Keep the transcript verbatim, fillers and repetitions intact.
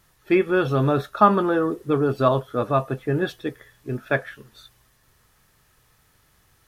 Fevers are most commonly the result of opportunistic infections.